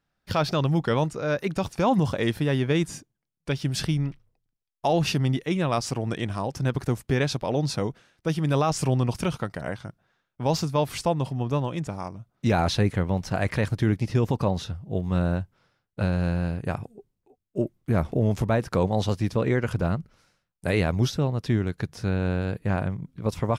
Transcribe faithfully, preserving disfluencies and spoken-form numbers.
Ik ga snel naar Moeke, want uh, ik dacht wel nog even, ja, je weet dat je misschien, als je hem in die ene laatste ronde inhaalt, dan heb ik het over Perez op Alonso, dat je hem in de laatste ronde nog terug kan krijgen. Was het wel verstandig om hem dan al in te halen? Ja, zeker, want hij kreeg natuurlijk niet heel veel kansen om, uh, uh, ja, o, ja, om hem voorbij te komen, anders had hij het wel eerder gedaan. Nee, ja, moest wel natuurlijk. Het, uh, ja, wat verwacht